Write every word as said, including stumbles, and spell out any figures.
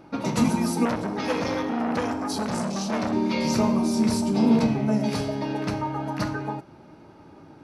Die ist noch im Leben, die Sonne siehst du nicht.